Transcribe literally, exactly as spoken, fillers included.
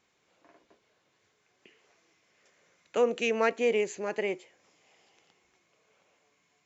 тонкие материи смотреть